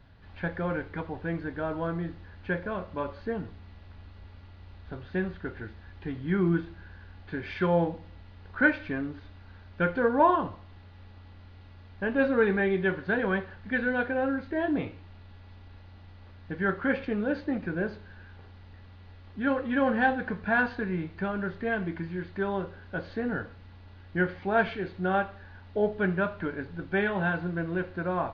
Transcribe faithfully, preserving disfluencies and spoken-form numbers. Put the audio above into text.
check out a couple things that God wanted me to check out about sin. Some sin scriptures to use to show Christians that they're wrong. And it doesn't really make any difference anyway, because they're not going to understand me. If you're a Christian listening to this, you don't you don't have the capacity to understand, because you're still a, a sinner. Your flesh is not opened up to it. The veil hasn't been lifted off.